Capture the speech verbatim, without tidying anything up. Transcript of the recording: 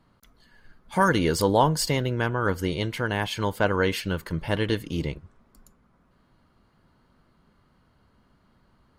Hardy is a long-standing member of the International Federation of Competitive Eating.